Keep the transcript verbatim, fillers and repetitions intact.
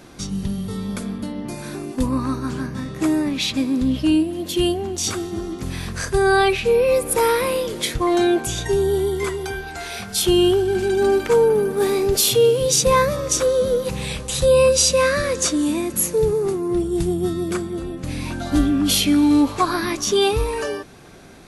我歌声与君情，何日再重听？君不问去向几，天下皆足矣。英雄花间